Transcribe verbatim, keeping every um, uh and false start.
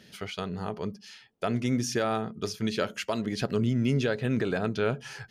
verstanden habe. Und dann ging es ja, das finde ich auch spannend, ich habe noch nie Ninja kennengelernt, ja,